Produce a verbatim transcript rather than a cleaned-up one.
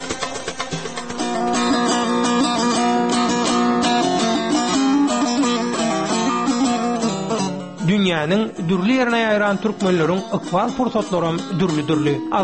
Dünýäniň dürli ýerine ýaýran türkmenleriň ykbal pursatlarym dürli-dürli.